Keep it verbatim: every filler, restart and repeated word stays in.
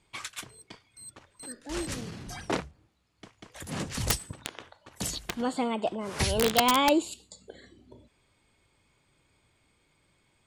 Mas sengaja nantang ini guys.